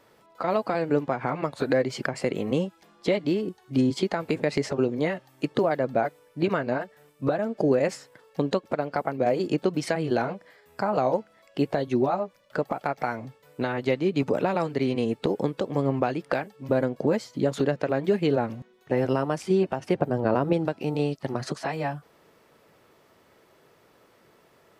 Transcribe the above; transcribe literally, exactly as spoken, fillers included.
Kalau kalian belum paham maksud dari si kasir ini, jadi di Citampi versi sebelumnya itu ada bug di mana barang quest untuk perlengkapan bayi itu bisa hilang kalau kita jual ke Pak Tatang. Nah, jadi dibuatlah laundry ini itu untuk mengembalikan barang quest yang sudah terlanjur hilang. Player lama sih pasti pernah ngalamin bug ini, termasuk saya.